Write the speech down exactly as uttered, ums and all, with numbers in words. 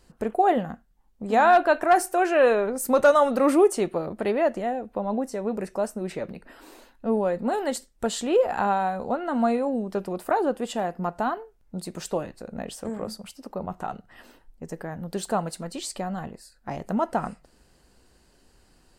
Прикольно. Я как раз тоже с Матаном дружу, типа, привет, я помогу тебе выбрать классный учебник. Вот. Мы, значит, пошли, а он на мою вот эту вот фразу отвечает: Матан? Ну, типа, что это? Знаешь, с вопросом, mm-hmm. что такое Матан? Я такая: ну, ты же сказала математический анализ, а это Матан.